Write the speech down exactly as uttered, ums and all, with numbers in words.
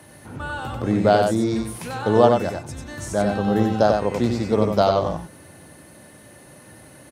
pribadi, keluarga, dan pemerintah Provinsi Gorontalo